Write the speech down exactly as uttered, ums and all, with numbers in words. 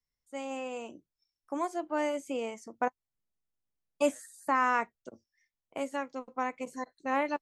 se, ¿cómo se puede decir eso? Para- exacto, exacto, para que se aclare la